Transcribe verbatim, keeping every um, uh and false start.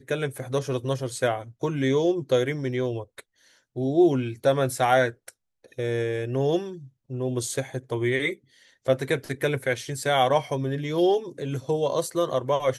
بتتكلم في حداشر اتناشر ساعة كل يوم طايرين من يومك. وقول تمن ساعات آه، نوم النوم الصحي الطبيعي. فانت كده بتتكلم في عشرين ساعة راحوا من اليوم اللي هو اصلا اربعة وعشرين